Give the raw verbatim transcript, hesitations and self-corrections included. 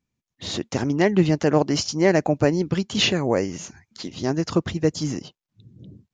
Ce terminal devient alors destiné à la compagnie British Airways, qui vient d'être privatisée.